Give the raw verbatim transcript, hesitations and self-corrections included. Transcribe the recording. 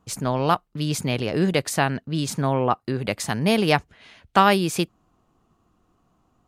nolla viisi neljä yhdeksän viisi nolla yhdeksän neljä tai sitten